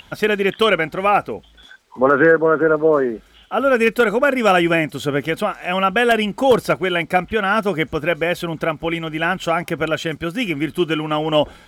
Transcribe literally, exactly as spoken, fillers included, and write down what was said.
Buonasera direttore, ben trovato. Buonasera, buonasera a voi. Allora direttore, come arriva la Juventus? Perché insomma è una bella rincorsa quella in campionato che potrebbe essere un trampolino di lancio anche per la Champions League in virtù dell'uno a uno